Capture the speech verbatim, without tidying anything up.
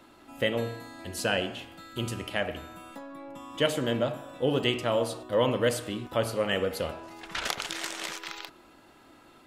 fennel and sage into the cavity. Just remember, all the details are on the recipe posted on our website.